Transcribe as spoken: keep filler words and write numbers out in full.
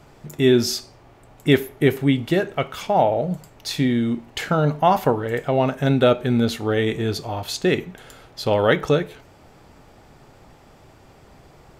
is if, if we get a call to turn off array, I want to end up in this ray is off state. So I'll right click,